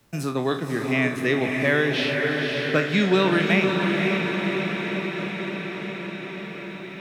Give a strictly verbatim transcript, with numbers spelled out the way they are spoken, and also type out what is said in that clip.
of the work of your hands, they will perish, but you will remain.